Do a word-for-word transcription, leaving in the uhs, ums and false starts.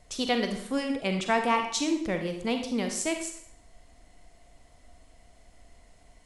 Teat under the Flute and Drug Act, June thirtieth, nineteen oh six.